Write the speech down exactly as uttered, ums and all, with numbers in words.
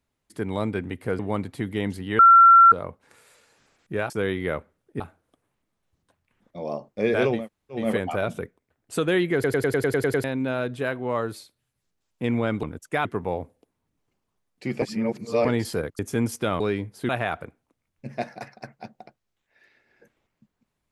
in London because one to two games a year. So, yeah, so there you go. Yeah. Oh, well. It, it'll, be, it'll be fantastic. Happen. So there you go. And uh, Jaguars in Wembley. It's got Super Bowl. two thousand twenty-six. It's in stone. It's going to happen.